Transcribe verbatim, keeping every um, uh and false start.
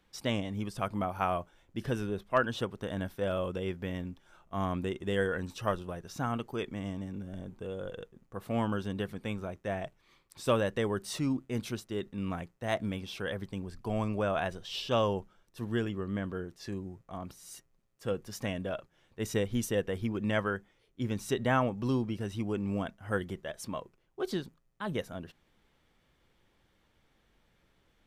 Stan. He was talking about how because of this partnership with the N F L, they've been um, they they're in charge of like the sound equipment and the, the performers and different things like that. So that they were too interested in like that, making sure everything was going well as a show to really remember to um to to stand up. They said he said that he would never even sit down with Blue because he wouldn't want her to get that smoke, which is, I guess, understandable.